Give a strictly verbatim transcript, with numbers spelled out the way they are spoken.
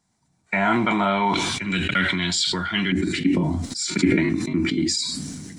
Down below in the darkness were hundreds of people sleeping in peace.